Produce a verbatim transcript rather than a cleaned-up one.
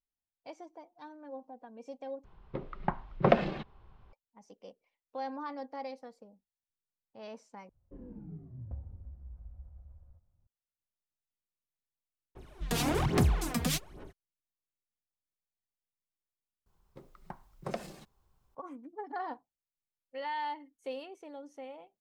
Ese está, ah, me gusta también. Sí te gusta. Así que podemos anotar eso, sí. Exacto. La- sí, sí lo sé.